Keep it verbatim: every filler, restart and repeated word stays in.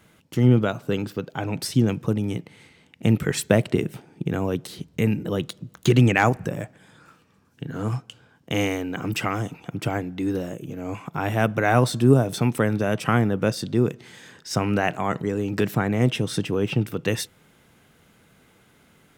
dream about things, but I don't see them putting it in perspective, you know, like in like getting it out there, you know. And I'm trying. I'm trying to do that, you know. I have, but I also do have some friends that are trying their best to do it. Some that aren't really in good financial situations, but they're